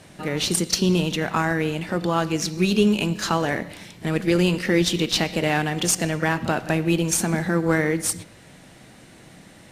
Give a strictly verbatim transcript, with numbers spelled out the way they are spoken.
She's a teenager, Ari, and her blog is Reading in Color, and I would really encourage you to check it out. I'm just going to wrap up by reading some of her words.